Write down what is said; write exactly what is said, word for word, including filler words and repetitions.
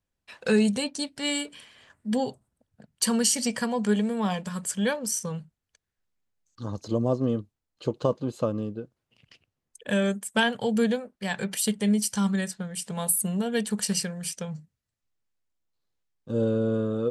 Öyle gibi. Bu çamaşır yıkama bölümü vardı, hatırlıyor musun? Hatırlamaz mıyım? Çok tatlı bir sahneydi. Evet, ben o bölüm yani öpüşeceklerini hiç tahmin etmemiştim aslında ve çok şaşırmıştım.